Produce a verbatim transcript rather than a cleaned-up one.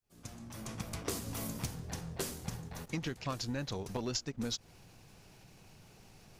Intercontinental ballistic missile.